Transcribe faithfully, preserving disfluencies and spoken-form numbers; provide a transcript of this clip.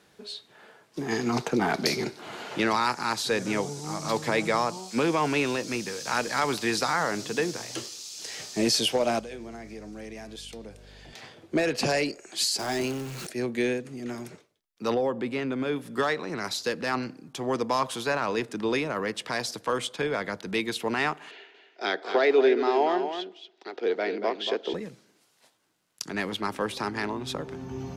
Nah, not tonight, Biggin. You know, I, I said, you know, okay, God, move on me and let me do it. I, I was desiring to do that. And this is what I do when I get them ready. I just sort of meditate, sing, feel good, you know. The Lord began to move greatly, and I stepped down to where the box was at. I lifted the lid. I reached past the first two. I got the biggest one out. I cradled it in my arms. I put it back in the box, shut the lid. And that was my first time handling a serpent.